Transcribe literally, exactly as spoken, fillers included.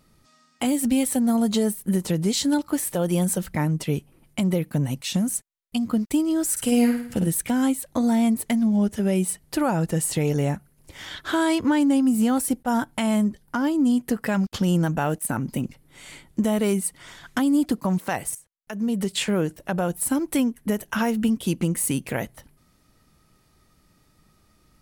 S B S acknowledges the traditional custodians of country and their connections and continuous care for the skies, lands and waterways throughout Australia. Hi, my name is Josipa and I need to come clean about something. That is, I need to confess, admit the truth about something that I've been keeping secret.